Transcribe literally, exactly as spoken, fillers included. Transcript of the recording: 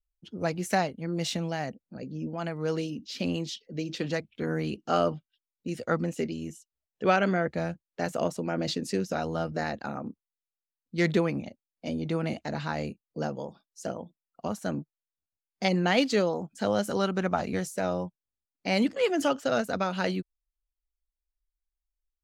like you said, you're mission led. Like you want to really change the trajectory of these urban cities throughout America. That's also my mission too. So I love that um, you're doing it and you're doing it at a high level. So awesome. And Nigel, tell us a little bit about yourself. And you can even talk to us about how you